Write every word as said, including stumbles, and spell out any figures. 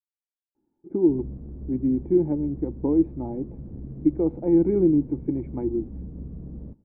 Cool with you two having a boys' night because I really need to finish my book.